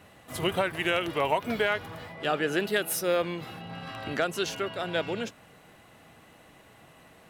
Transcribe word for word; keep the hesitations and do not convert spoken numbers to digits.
Zurück halt wieder über Rockenberg. Ja, wir sind jetzt ähm, ein ganzes Stück an der Bundes